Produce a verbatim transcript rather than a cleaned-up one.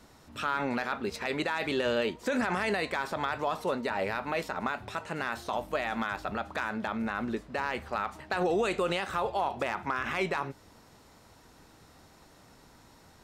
พังนะครับหรือใช้ไม่ได้ไปเลยซึ่งทำให้นาฬิกาสมาร์ทวอทช์ส่วนใหญ่ครับไม่สามารถพัฒนาซอฟต์แวร์มาสำหรับการดำน้ำลึกได้ครับแต่หัวเว่ยตัวนี้เขาออกแบบมาให้ดำ